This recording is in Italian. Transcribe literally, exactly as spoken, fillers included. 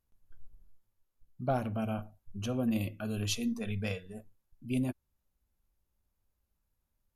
Barbara, giovane adolescente ribelle, viene